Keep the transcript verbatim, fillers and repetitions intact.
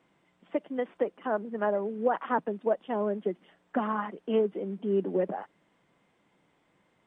sickness that comes, no matter what happens, what challenges, God is indeed with us.